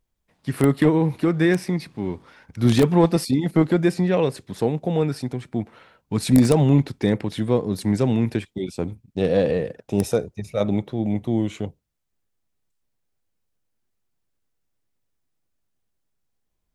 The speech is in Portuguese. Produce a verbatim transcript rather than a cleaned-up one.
Que foi o que eu, que eu dei, assim, tipo, do dia pro outro, assim, foi o que eu dei, assim, de aula, tipo, só um comando, assim, então, tipo, otimiza muito tempo, otimiza, otimiza muitas coisas, sabe? É, é- é- tem essa, tem esse lado muito, muito útil.